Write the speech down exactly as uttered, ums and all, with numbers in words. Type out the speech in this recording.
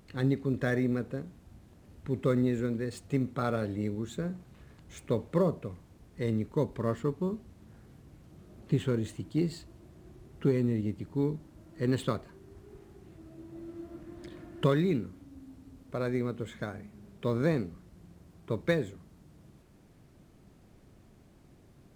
ανήκουν τα ρήματα που τονίζονται στην παραλίγουσα στο πρώτο ενικό πρόσωπο της οριστικής του ενεργητικού ενεστώτα. Το λύνω, παραδείγματος χάρη, το δένω, το παίζω.